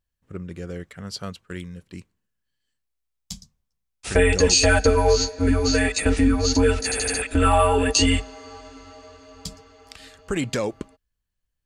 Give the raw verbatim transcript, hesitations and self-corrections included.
put them together. It kind of sounds pretty nifty. Fate and shadows, music infused with technology. Pretty dope.